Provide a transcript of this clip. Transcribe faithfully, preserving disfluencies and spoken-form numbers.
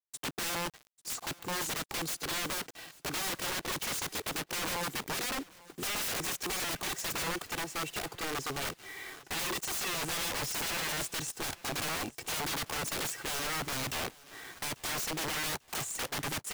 stupeň schopný zrekonstruovat do jakého času ti evakuovaný výběr. Zase existovalo několik seznamů, které se ještě aktualizovaly. A nejvíce se jednalo o seznam ministerstva obrany, který dokonce i schválila vláda. A tam se bavilo asi o dvacet